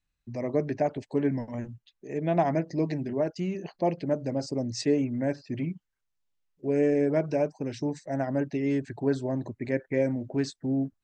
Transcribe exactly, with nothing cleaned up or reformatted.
الدرجات بتاعته في كل المواد. ان انا عملت لوجن دلوقتي، اخترت ماده مثلا سي ماث ثلاثة، وببدا ادخل اشوف انا عملت ايه في كويز واحد، كنت جايب كام، وكويز اتنين،